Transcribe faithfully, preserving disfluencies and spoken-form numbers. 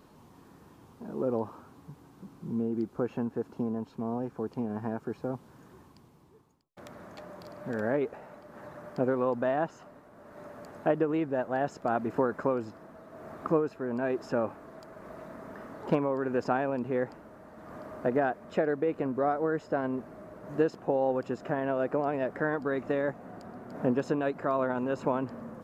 A little, maybe pushing fifteen inch smallie, fourteen and a half or so. Alright, another little bass. I had to leave that last spot before it closed, closed for the night, so came over to this island here. I got cheddar bacon bratwurst on this pole, which is kind of like along that current break there, and just a night crawler on this one.